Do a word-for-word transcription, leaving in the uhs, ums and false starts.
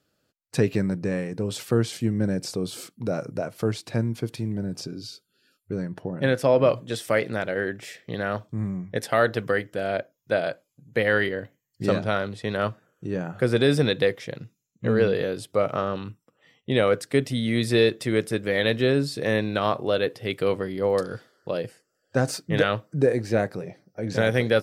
take in the day. Those first few minutes, those that that first ten, fifteen minutes is really important. And it's all about just fighting that urge, you know? Mm. It's hard to break that that barrier sometimes, yeah. you know? Yeah. Because it is an addiction. It mm. really is. But, um, you know, it's good to use it to its advantages and not let it take over your life. That's, you know? Th- th- exactly. Exactly. And I think that's